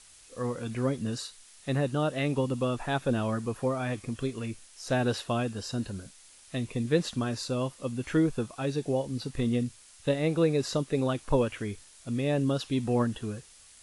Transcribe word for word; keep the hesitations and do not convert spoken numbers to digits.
or adroitness, and had not angled above half an hour before I had completely satisfied the sentiment, and convinced myself of the truth of Isaac Walton's opinion that angling is something like poetry, a man must be born to it.